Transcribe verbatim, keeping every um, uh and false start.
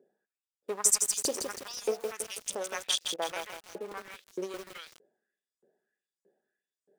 He was succeeded in the presidential election by Mahatma Gandhi.